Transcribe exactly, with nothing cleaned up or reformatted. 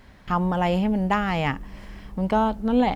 ทำอะไรให้มันได้อ่ะมันก็นั่นแหละ